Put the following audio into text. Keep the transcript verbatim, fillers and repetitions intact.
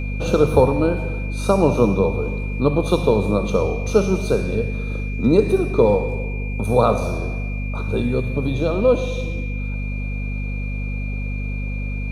Reformy samorządowej. No bo co to oznaczało? Przerzucenie nie tylko władzy, ale i odpowiedzialności